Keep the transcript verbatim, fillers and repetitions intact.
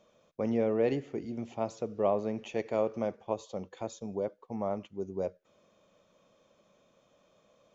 When you are ready for even faster browsing, check out my post on custom web command with web.